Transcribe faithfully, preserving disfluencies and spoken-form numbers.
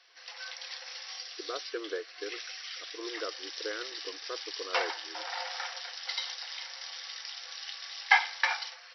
Sebastian Vettel ha prolungato di tre anni il contratto con la Red Bull.